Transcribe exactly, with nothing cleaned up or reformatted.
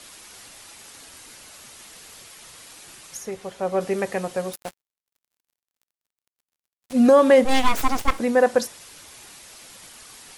Sí, por favor, dime que no te gusta. No me digas, eres la primera persona.